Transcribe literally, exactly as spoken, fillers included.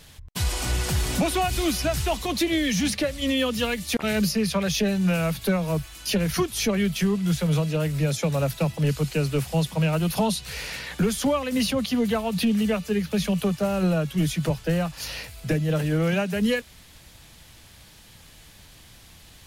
Bonsoir à tous, l'After continue jusqu'à minuit en direct sur R M C, sur la chaîne After-Foot sur YouTube. Nous sommes en direct bien sûr dans l'After, premier podcast de France, première radio de France. Le soir, l'émission qui vous garantit une liberté d'expression totale à tous les supporters. Daniel Rieu est là. Daniel,